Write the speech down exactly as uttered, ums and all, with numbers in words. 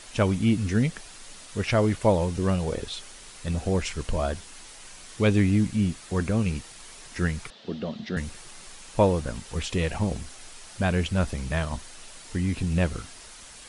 Shall we eat and drink, or shall we follow the runaways? And the horse replied, Whether you eat or don't eat, drink or don't drink, follow them or stay at home, matters nothing now, for you can never